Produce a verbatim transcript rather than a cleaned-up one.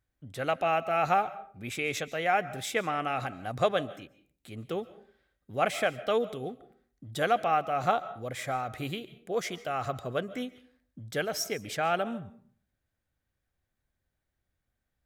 जलपाताः विशेषतया दृश्यमानाः न भवन्ति, किन्तु वर्षर्तौ तु जलपाताः वर्षाभिः पोषिताः भवन्ति, जलस्य विशालं